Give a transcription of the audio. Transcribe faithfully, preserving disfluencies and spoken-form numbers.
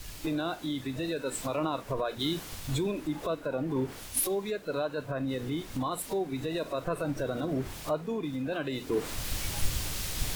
ಈ ವಿಜಯದ ಸ್ಮರಣಾರ್ಥವಾಗಿ ಜೂನ್ ಇಪ್ಪತ್ತರಂದು ಸೋವಿಯತ್ ರಾಜಧಾನಿಯಲ್ಲಿ ಮಾಸ್ಕೋ ವಿಜಯ ಪಥಸಂಚಲನವು ಅದ್ದೂರಿಯಿಂದ ನಡೆಯಿತು.